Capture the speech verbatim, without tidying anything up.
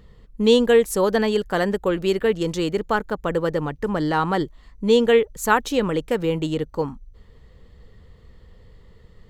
நீங்கள் சோதனையில் கலந்து கொள்வீர்கள் என்று எதிர்பார்க்கப்படுவது மட்டுமல்லாமல், நீங்கள் சாட்சியமளிக்க வேண்டியிருக்கும்.